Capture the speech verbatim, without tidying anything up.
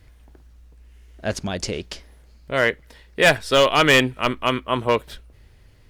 That's my take. All right. Yeah, so I'm in. I'm I'm I'm hooked.